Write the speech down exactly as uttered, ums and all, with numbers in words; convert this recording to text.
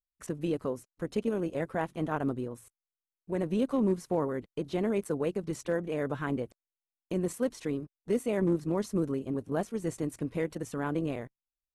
of vehicles, particularly aircraft and automobiles. When a vehicle moves forward, it generates a wake of disturbed air behind it. In the slipstream, this air moves more smoothly and with less resistance compared to the surrounding air.